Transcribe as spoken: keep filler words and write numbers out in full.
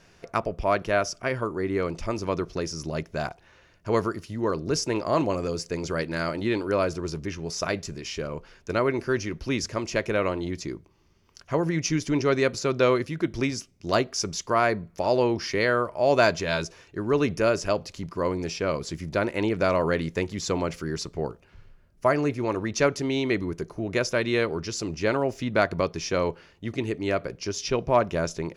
Apple Podcasts, iHeartRadio, and tons of other places like that. However, if you are listening on one of those things right now and you didn't realize there was a visual side to this show, then I would encourage you to please come check it out on YouTube. However you choose to enjoy the episode, though, if you could please like, subscribe, follow, share, all that jazz, it really does help to keep growing the show. So if you've done any of that already, thank you so much for your support. Finally, if you want to reach out to me, maybe with a cool guest idea or just some general feedback about the show, you can hit me up at just chill podcasting